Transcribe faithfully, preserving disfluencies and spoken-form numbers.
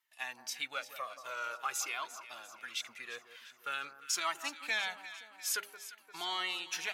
and he worked for uh, I C L, uh, the British computer firm. So I think uh, sort of my trajectory